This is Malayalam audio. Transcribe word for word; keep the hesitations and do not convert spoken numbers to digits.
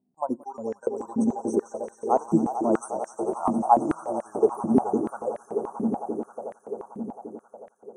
മണിക്കൂർ